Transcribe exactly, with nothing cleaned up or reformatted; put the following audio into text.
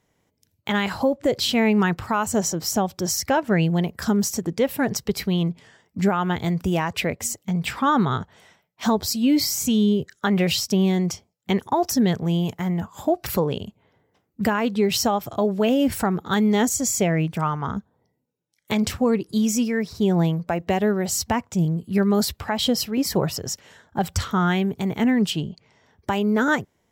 And I hope that sharing my process of self-discovery when it comes to the difference between drama and theatrics and trauma helps you see, understand, and ultimately and hopefully guide yourself away from unnecessary drama and toward easier healing by better respecting your most precious resources of time and energy, by not